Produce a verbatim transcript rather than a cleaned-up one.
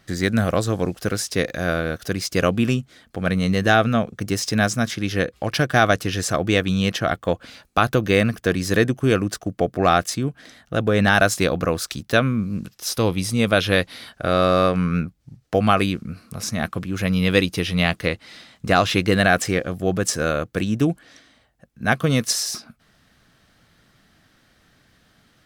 z jedného rozhovoru, ktorý ste, ktorý ste robili pomerne nedávno, kde ste naznačili, že očakávate, že sa objaví niečo ako patogén, ktorý zredukuje ľudskú populáciu, lebo je nárast je obrovský. Tam z toho vyznieva, že um, pomaly vlastne akoby už ani neveríte, že nejaké ďalšie generácie vôbec uh, prídu. Nakoniec